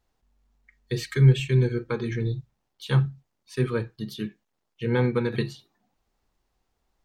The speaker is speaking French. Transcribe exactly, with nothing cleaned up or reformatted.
Est-ce que monsieur ne veut pas déjeuner ? Tiens, c'est vrai, dit-il, j'ai même bon appétit.